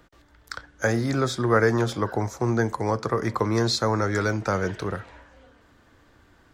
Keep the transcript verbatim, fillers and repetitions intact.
Allí los lugareños lo confunden con otro y comienza una violenta aventura.